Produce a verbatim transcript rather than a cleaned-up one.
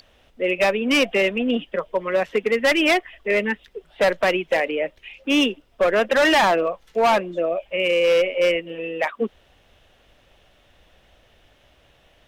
del gabinete de ministros como las secretarías deben ser paritarias. Y, por otro lado, cuando eh, en la justicia